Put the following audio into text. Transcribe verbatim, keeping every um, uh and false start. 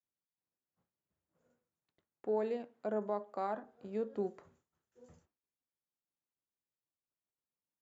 поли робокар ютуб